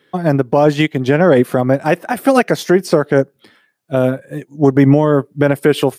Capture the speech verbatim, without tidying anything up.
and the buzz you can generate from it. I, I feel like a street circuit uh, would be more beneficial